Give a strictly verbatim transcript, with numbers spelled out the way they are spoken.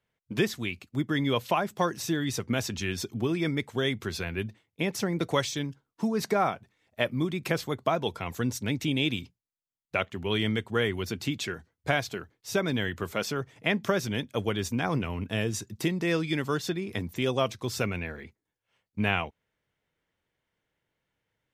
This week, we bring you a five-part series of messages William McRae presented, answering the question, Who is God? At Moody Keswick Bible Conference nineteen eighty. Doctor William McRae was a teacher, pastor, seminary professor, and president of what is now known as Tyndale University and Theological Seminary. Now,